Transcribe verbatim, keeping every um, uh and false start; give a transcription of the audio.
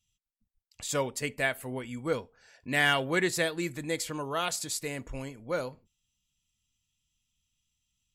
So take that for what you will. Now, where does that leave the Knicks from a roster standpoint? Well,